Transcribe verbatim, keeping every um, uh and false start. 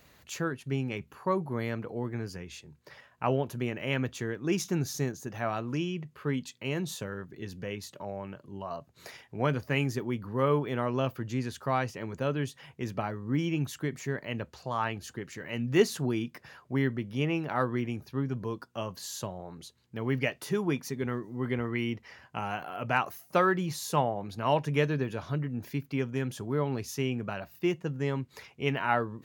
church being a programmed organization. I want to be an amateur, at least in the sense that how I lead, preach, and serve is based on love. And one of the things that we grow in our love for Jesus Christ and with others is by reading Scripture and applying Scripture. And this week, we are beginning our reading through the book of Psalms. Now, we've got two weeks that we're going to read uh, about thirty Psalms. Now, altogether, there's one hundred fifty of them, so we're only seeing about a fifth of them in our